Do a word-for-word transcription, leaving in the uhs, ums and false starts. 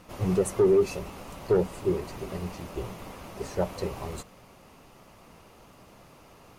In desperation, Thor flew into the energy beam, disrupting Onslaught.